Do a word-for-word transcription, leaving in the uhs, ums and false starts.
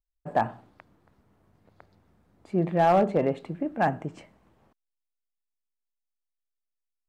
చిర్రావ చెడెస్టిపి ప్రాంతిచ్